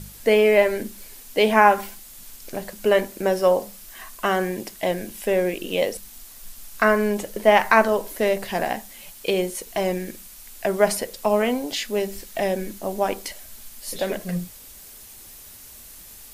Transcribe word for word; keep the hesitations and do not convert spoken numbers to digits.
They um they have like a blunt muzzle and um, furry ears, and their adult fur colour is um, a russet orange with um, a white stomach.